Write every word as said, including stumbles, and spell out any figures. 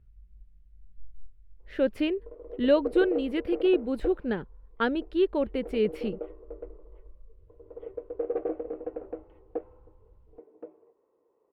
সচিন, লোকজন নিজে থেকেই বুঝুক না আমি কী করতে চেয়েছি।